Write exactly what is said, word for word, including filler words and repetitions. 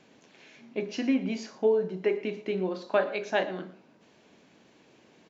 actually this whole detective thing was quite excitement